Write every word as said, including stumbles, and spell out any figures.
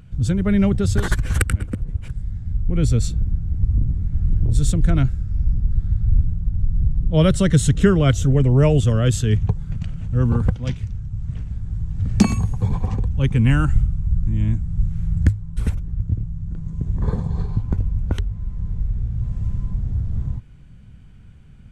Does anybody know what this is? What is this? Is this some kind of... Oh, that's like a secure latch to where the rails are, I see. Over, like... Like in there. Yeah.